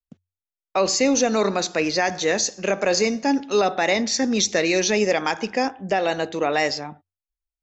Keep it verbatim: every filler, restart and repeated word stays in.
Els seus enormes paisatges representen l'aparença misteriosa i dramàtica de la naturalesa.